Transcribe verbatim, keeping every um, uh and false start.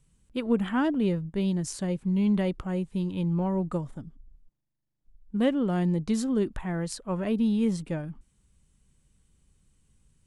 It would hardly have been a safe noonday plaything in moral Gotham, let alone the dissolute Paris of eighty years ago.